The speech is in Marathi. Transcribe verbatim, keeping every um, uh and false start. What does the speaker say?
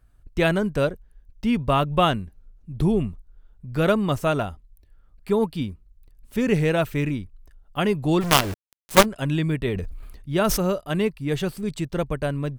त्यानंतर ती बागबान, धूम, गरम मसाला, क्यों की, फिर हेरा फेरी आणि गोलमाल फन अनलिमिटेड यासह अनेक यशस्वी चित्रपटांमध्ये